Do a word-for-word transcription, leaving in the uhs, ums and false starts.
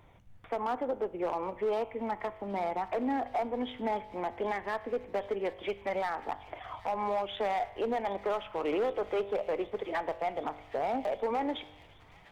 Στα μάτια των παιδιών μου διέκρινα κάθε μέρα ένα έντονο συναίσθημα, την αγάπη για την πατρίδα τους, για την Ελλάδα. Όμως ε, είναι ένα μικρό σχολείο, τότε είχε περίπου τριάντα πέντε μαθητές, επομένως